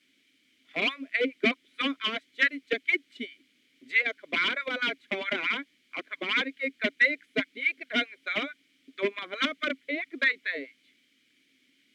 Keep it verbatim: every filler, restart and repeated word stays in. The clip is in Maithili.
हम एहि गप सँ आश्चर्यचकित छी जे अखबार वाला छौड़ा अखबार के कतेक सटीक ढंग सँ दोमहला पर फेंक दैत अछि।